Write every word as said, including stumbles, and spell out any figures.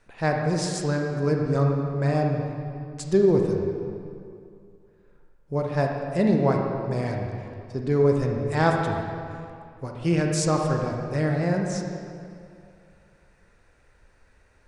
had this slim, glib young man to do with him? What had any white man to do with him after what he had suffered at their hands?